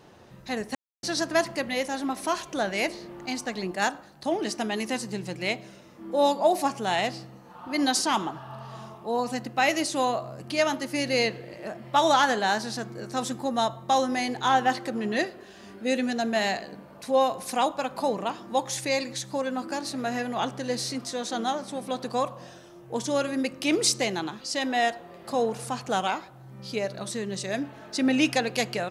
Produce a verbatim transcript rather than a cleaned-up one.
Herru, þetta er sem sagt verkefni þar sem að fatlaðir einstaklingar, tónlistamenn í þessu tilfelli og ófatlaðir vinna saman. Og þetta er bæði svo gefandi fyrir báða aðila, sem sagt, þá sem koma báðum megin að verkefninu. Við erum hérna með tvo frábæra kóra, Vox Felix kórinn okkar sem hefur nú aldeilis sýnt sig og sannað, svo flottu kór. Og svo erum við með Gimsteinana sem er kór fatlara hér á Suðurnesjum sem er líka alveg geggjaður.